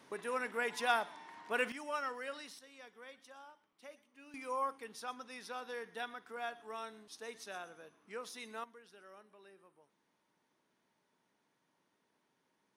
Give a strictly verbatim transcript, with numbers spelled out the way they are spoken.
We're doing a great job. But if you want to really see a great job, take New York and some of these other Democrat-run states out of it. You'll see numbers that are unbelievable.